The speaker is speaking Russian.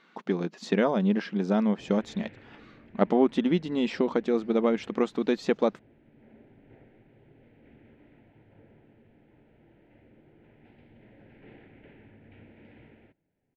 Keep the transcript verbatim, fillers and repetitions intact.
купила этот сериал, они решили заново все отснять. А по поводу телевидения еще хотелось бы добавить, что просто вот эти все платформы,